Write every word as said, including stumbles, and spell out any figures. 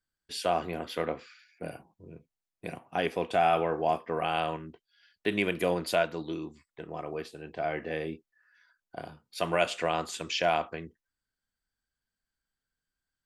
saw, you know, sort of, uh, you know, Eiffel Tower, walked around, didn't even go inside the Louvre, didn't want to waste an entire day. Uh, some restaurants, some shopping.